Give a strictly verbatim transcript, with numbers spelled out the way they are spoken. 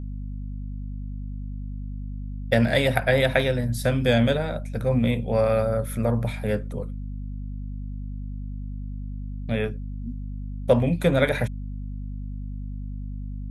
يعني أي ح- أي حاجة الإنسان بيعملها تلاقيهم إيه وفي الأربع حاجات دول. إيه. طب ممكن أراجع